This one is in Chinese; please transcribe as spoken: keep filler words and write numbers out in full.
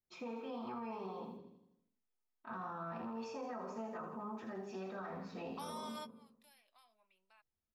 确定，因为啊、因为现在我是在找工作的阶段，所以就哦，对，哦，我明白。